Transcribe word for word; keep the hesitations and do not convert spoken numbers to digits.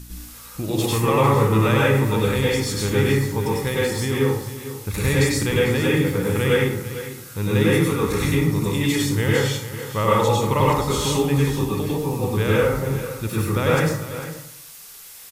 Hoe ons verlangen beleiden van de geest is gericht wat dat geest wil. De geest brengt leven en vrede. Een leven dat begint van het eerste vers, waar we als een prachtige zon tot de toppen van de bergen de verbijt